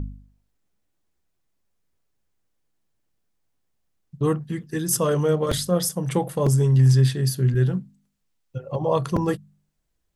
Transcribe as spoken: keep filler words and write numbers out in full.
Dört büyükleri saymaya başlarsam çok fazla İngilizce şey söylerim. Ama aklımdaki